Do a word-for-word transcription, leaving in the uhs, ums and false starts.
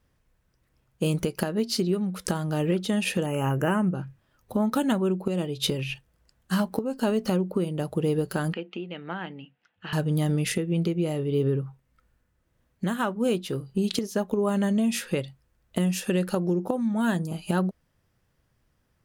Ente kabekyi eri omu kutangarira eki enshura yagamba kwonka nabwe erikwerarekyerera ahakuba ekaba etarikwenda kureebeka nk'etaine maani aha binyamaishwa ebindi ebyabireebireho. N'ahabw'ekyo yiikiriza kurwana n'enshuhere, enshuhere ekaguruka omu mwanya yagu